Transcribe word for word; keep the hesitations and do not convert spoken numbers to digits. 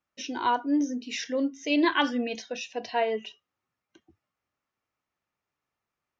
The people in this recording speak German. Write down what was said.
Bei Arten sind die Schlundzähne asymmetrisch verteilt.